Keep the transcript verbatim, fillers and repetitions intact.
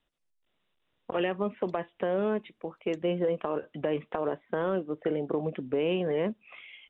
Olha, avançou bastante, porque desde a da instauração, e você lembrou muito bem, né?